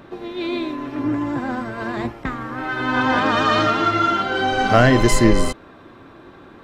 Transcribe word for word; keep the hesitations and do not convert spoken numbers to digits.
Hi, this is